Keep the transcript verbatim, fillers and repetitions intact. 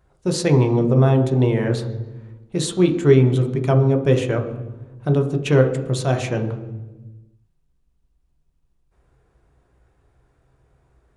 the singing of the mountaineers, his sweet dreams of becoming a bishop, and of the church procession.